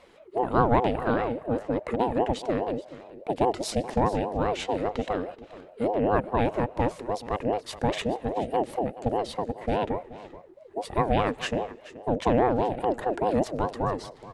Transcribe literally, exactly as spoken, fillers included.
You already, I, with my penny understanding, begin to see clearly why she had to die, and in what way that death was but an expression of the infinite goodness of the Creator, whose every action, though generally incomprehensible to us,